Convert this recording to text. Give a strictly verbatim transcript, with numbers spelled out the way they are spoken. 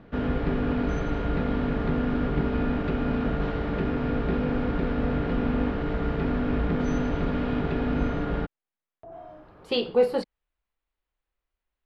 Sì, questo sì.